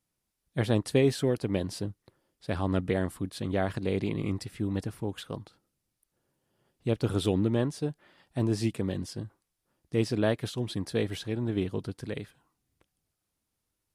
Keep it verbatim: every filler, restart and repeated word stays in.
Er zijn twee soorten mensen, zei Hannah Bernvoets een jaar geleden in een interview met de Volkskrant. Je hebt de gezonde mensen en de zieke mensen. Deze lijken soms in twee verschillende werelden te leven.